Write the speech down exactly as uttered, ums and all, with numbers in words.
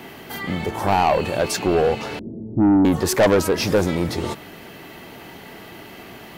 the crowd at school. He discovers that she doesn't need to.